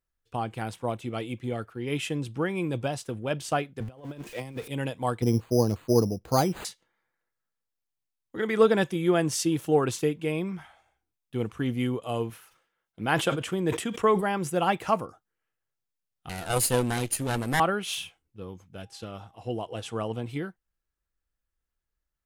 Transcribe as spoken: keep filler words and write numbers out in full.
Podcast brought to you by E P R Creations, bringing the best of website development and internet marketing for an affordable price. We're going to be looking at the U N C Florida State game, doing a preview of a matchup between the two programs that I cover. Uh, also, my two alma maters, though that's uh, a whole lot less relevant here.